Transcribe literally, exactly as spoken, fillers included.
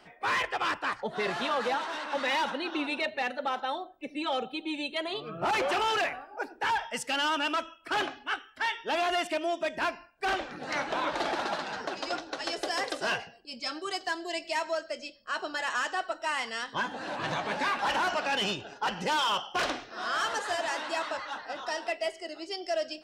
पैर दबाता। ओ फिर क्या हो गया? ओ मैं अपनी बीवी के पैर दबाता हूँ, किसी और की बीवी के नहीं। इसका नाम है मक्खन। मक्खन लगा दे इसके मुंह पे ढक्कन। अयो सर, सर ये जम्बूरे तंबूरे क्या बोलते जी? आप हमारा आधा पका है ना? हा? आधा पका? आधा पका नहीं, अध्यापक। हाँ सर, अध्यापक। कल का टेस्ट का रिवीजन करो जी।